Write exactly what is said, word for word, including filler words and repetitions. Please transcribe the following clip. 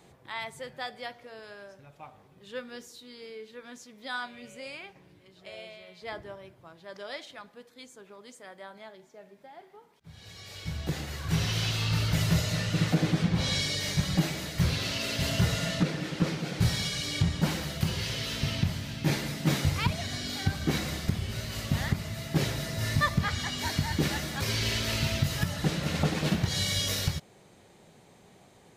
Euh, C'est-à-dire que je me suis, je me suis bien amusée et j'ai adoré quoi. J'ai adoré, je suis un peu triste aujourd'hui, c'est la dernière ici à Viterbo.